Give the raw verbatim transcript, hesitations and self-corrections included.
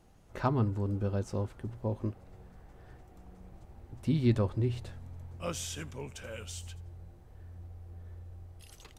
Kammern wurden bereits aufgebrochen. Die jedoch nicht. A simple test.